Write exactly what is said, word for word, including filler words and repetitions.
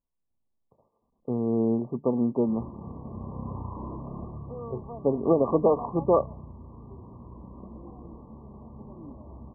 Eh, el Super Nintendo. Eh, el Super, bueno, junto, junto